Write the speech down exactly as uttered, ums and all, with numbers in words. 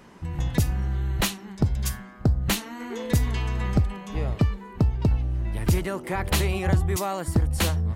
Я видел, как ты разбивала сердца,